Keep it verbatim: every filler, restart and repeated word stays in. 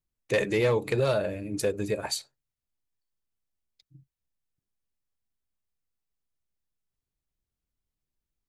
تأدية وكده، يعني انت أديتي أحسن.